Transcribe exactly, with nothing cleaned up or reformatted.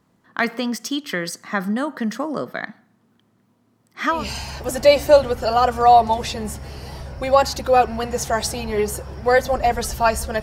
are things teachers have no control over. How it was a day filled with a lot of raw emotions. We wanted to go out and win this for our seniors. Words won't ever suffice when it